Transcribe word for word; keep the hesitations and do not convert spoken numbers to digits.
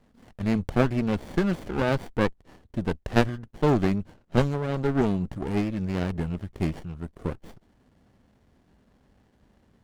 and imparting a sinister aspect to the tattered clothing hung around the room to aid in the identification of the crooks.